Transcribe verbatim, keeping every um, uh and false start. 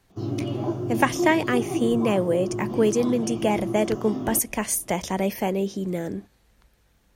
Efallai aeth hi'n newid ac wedyn mynd i gerdded o gwmpas y castell ar ei phen ei hunan.